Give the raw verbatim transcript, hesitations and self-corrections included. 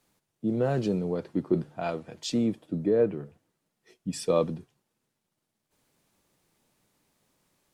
Imagine what we could have achieved together, he sobbed.